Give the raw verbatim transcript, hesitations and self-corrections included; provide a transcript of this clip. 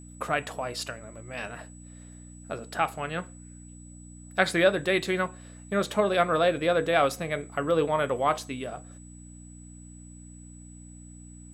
Cried twice during that movie. Man, that was a tough one, you know? Actually, the other day, too, you know, you know, it's totally unrelated. The other day I was thinking I really wanted to watch the... Uh,